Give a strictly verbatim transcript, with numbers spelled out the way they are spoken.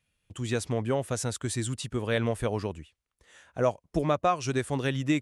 enthousiasme ambiant face à ce que ces outils peuvent réellement faire aujourd'hui. Alors, pour ma part, je défendrai l'idée